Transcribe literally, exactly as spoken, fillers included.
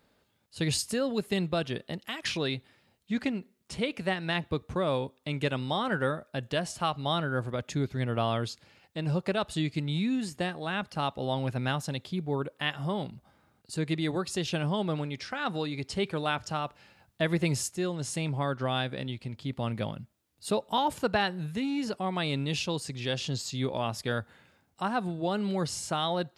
So you're still within budget. And actually, you can take that MacBook Pro and get a monitor, a desktop monitor for about two hundred dollars or three hundred dollars, and hook it up so you can use that laptop along with a mouse and a keyboard at home. So it could be a workstation at home, and when you travel, you could take your laptop, everything's still in the same hard drive, and you can keep on going. So off the bat, these are my initial suggestions to you, Oscar. I have one more solid